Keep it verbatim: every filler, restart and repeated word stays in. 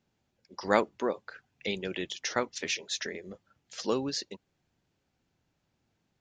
Grout Brook, a noted trout fishing stream, flows into the town.